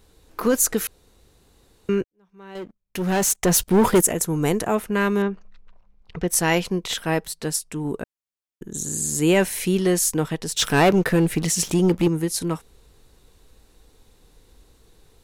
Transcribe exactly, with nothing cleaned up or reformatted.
kurz gefragt, nochmal, du hast das Buch jetzt als Momentaufnahme bezeichnet, schreibst, dass du sehr vieles noch hättest schreiben können, vieles ist liegen geblieben. Willst du noch